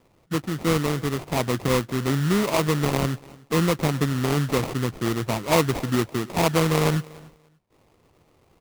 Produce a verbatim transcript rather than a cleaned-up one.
which is their name for this Cabba character. They knew of a man in the company named Justin McCreed. They thought, oh, this should be a cool Cabba name.